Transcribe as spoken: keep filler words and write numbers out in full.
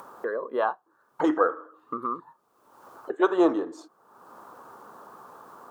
Material, yeah. Paper. Mm-hmm. If you're the Indians,